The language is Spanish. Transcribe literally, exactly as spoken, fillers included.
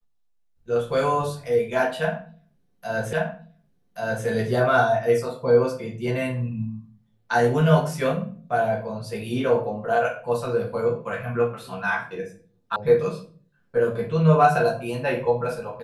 Los juegos eh, gacha, o sea, ah, se les llama a esos juegos que tienen alguna opción para conseguir o comprar cosas del juego, por ejemplo, personajes, objetos, pero que tú no vas a la tienda y compras el objeto.